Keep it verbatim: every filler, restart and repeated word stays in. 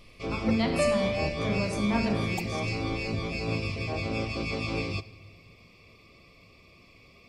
The next night, there was another feast.